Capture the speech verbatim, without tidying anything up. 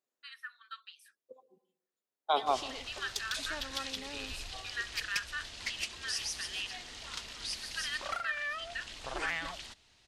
en el segundo piso. Ajá. En la última casa, en la terraza, tienen unas escaleras. Esas paredes son parecitas.